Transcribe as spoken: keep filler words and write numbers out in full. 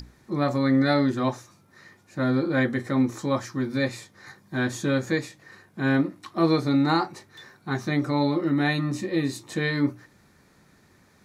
levelling those off so that they become flush with this uh, surface. Um, other than that, I think all that remains is to